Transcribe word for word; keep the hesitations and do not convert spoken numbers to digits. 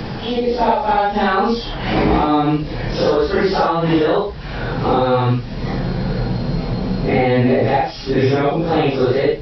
It's about five pounds, um, so it's pretty solidly built, um, and that's, there's no complaints with it.